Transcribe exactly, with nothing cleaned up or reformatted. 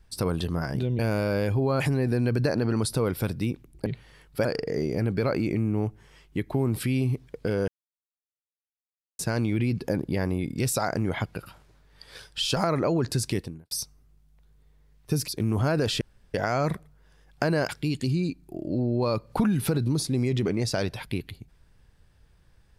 المستوى الجماعي. آه هو إحنا إذا بدأنا بالمستوى الفردي فأنا برأيي إنه يكون فيه آه إنسان يريد أن يعني يسعى أن يحقق. الشعار الأول تزكية النفس، تزكية إنه هذا شعار أنا تحقيقه وكل فرد مسلم يجب أن يسعى لتحقيقه.